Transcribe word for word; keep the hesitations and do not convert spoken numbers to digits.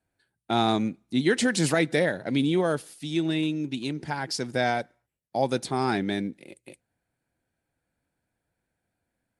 Um, your church is right there. I mean, you are feeling the impacts of that all the time. And